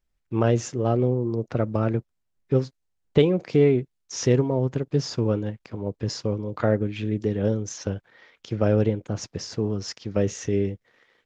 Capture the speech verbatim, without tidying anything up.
mas lá no, no trabalho eu tenho que ser uma outra pessoa, né? Que é uma pessoa num cargo de liderança, que vai orientar as pessoas, que vai ser